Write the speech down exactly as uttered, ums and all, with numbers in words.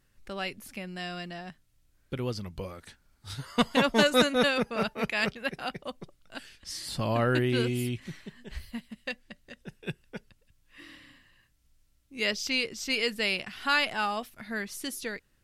the light skin, though, and uh but it wasn't a book. It wasn't a book, I know. Sorry. Yeah, she she is a high elf. Her sister